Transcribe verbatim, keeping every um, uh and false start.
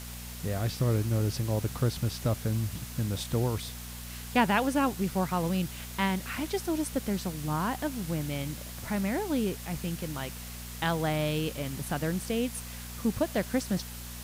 Yeah, I started noticing all the Christmas stuff in, in the stores. Yeah, that was out before Halloween. And I just noticed that there's a lot of women, primarily, I think, in like L A and the southern states, who put their Christmas